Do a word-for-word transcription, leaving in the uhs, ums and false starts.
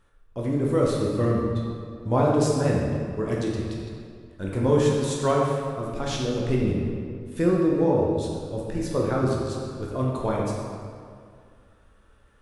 of universal firmament, mildest men were agitated, and commotion, strife of passion and opinion filled the walls of peaceful houses with unquiet.